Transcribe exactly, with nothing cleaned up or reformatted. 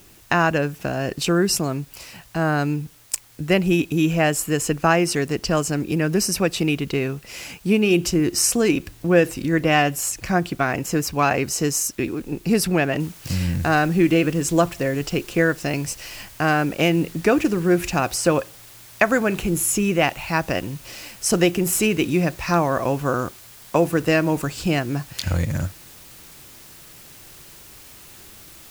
out of uh, Jerusalem, um, then he, he has this advisor that tells him, you know, this is what you need to do. You need to sleep with your dad's concubines, his wives, his his women, mm. um, who David has left there to take care of things, um, and go to the rooftops so everyone can see that happen, so they can see that you have power over over them, over him. Oh, yeah.